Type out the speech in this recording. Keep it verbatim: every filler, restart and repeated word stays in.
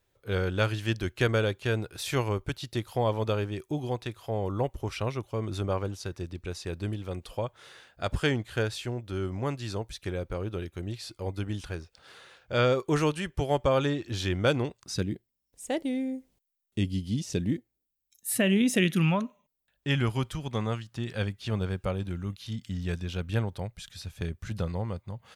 euh, l'arrivée de Kamala Khan sur euh, petit écran avant d'arriver au grand écran l'an prochain. Je crois The Marvels a été déplacé à deux mille vingt-trois, après une création de moins de dix ans, puisqu'elle est apparue dans les comics en deux mille treize. Euh, aujourd'hui, pour en parler, j'ai Manon. Salut. Salut. Et Guigui, salut. Salut, salut tout le monde. Et le retour d'un invité avec qui on avait parlé de Loki il y a déjà bien longtemps, puisque ça fait plus d'un an maintenant.